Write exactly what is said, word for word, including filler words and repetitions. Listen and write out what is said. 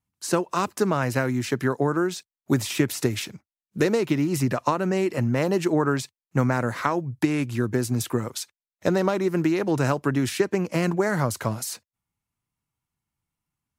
So optimize how you ship your orders with ShipStation. They make it easy to automate and manage orders no matter how big your business grows. And they might even be able to help reduce shipping and warehouse costs.